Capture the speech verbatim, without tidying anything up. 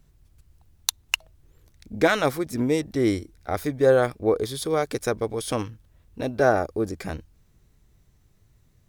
Ghanafo dzi May Day afe biara wɔ Asusuow Akɛtseba bosoom no da a odzi kan.